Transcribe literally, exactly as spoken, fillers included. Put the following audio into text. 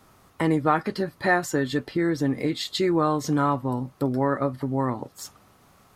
An evocative passage appears in H G Wells' novel "The War of the Worlds".